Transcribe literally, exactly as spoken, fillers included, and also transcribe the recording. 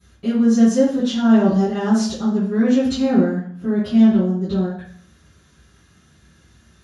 It was as if a child had asked on the verge of terror for a candle in the dark.